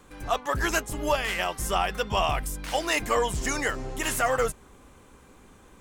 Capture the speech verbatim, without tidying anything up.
A burger that's way outside the box. Only at Carl's Junior Get a sourdough